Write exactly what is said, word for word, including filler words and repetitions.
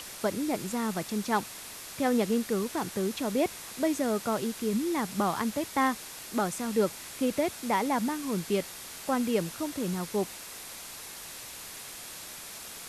vẫn nhận ra và trân trọng. Theo nhà nghiên cứu Phạm Tứ cho biết, bây giờ có ý kiến là bỏ ăn Tết ta, bỏ sao được khi Tết đã là mang hồn Việt, quan điểm không thể nào gục.